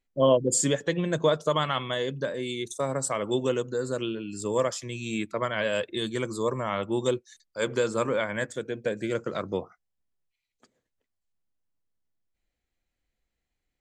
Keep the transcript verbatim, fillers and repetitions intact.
اه بس بيحتاج منك وقت طبعا، عما يبدا يتفهرس على جوجل ويبدا يظهر للزوار، عشان يجي طبعا ع- يجي لك زوار من على جوجل، فيبدا يظهر له اعلانات، فتبدا تيجي لك الارباح.